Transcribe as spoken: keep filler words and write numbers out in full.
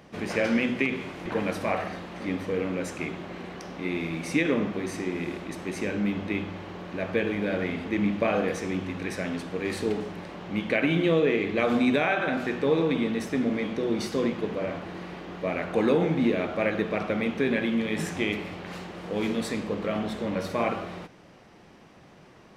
Especialmente con las FARC, quienes fueron las que eh, hicieron pues, eh, especialmente la pérdida de, de mi padre hace veintitrés años. Por eso mi cariño de la unidad ante todo, y en este momento histórico para, para Colombia, para el departamento de Nariño, es que hoy nos encontramos con las FARC.